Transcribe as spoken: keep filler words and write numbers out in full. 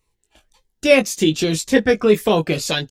Dance teachers typically focus on